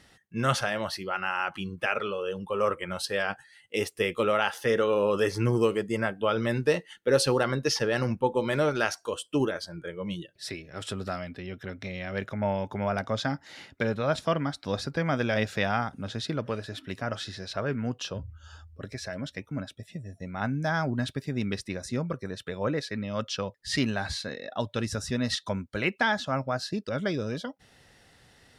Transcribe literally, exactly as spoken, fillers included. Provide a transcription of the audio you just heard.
No sabemos si van a pintarlo de un color que no sea este color acero desnudo que tiene actualmente, pero seguramente se vean un poco menos las costuras, entre comillas. Sí, absolutamente. Yo creo que a ver cómo, cómo va la cosa. Pero de todas formas, todo este tema de la F A A, no sé si lo puedes explicar o si se sabe mucho, porque sabemos que hay como una especie de demanda, una especie de investigación, porque despegó el S N ocho sin las eh, autorizaciones completas o algo así. ¿Tú has leído de eso?